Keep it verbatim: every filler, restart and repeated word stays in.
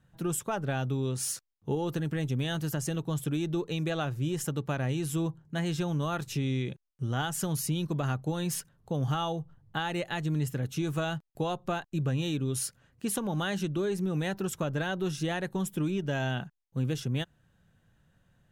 metros quadrados. Outro empreendimento está sendo construído em Bela Vista do Paraíso, na região norte. Lá são cinco barracões com hall, área administrativa, copa e banheiros, que somam mais de dois mil metros quadrados de área construída. O investimento